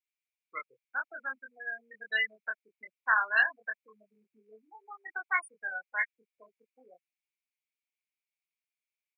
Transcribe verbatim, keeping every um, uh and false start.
No to za tym nie wydajemy praktycznie wcale, bo tak to mówiliśmy, no mamy to czasu teraz, tak? Wszystko oczekuje.